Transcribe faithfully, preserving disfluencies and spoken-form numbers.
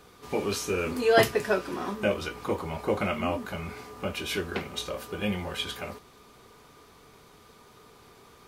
what was the... You like the Kokomo. That was it, Kokomo. Coconut milk and a bunch of sugar and stuff. But anymore it's just kind of